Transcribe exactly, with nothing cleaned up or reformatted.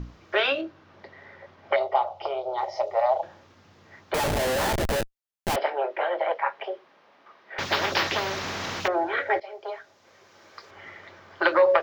yang kakinya segar, yang benar wajah minggal dari kaki, karena kaki punya aja dia. Legok